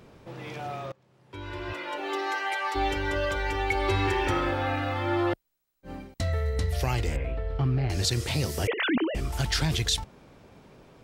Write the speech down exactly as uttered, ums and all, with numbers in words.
Friday, a man is impaled by a tragic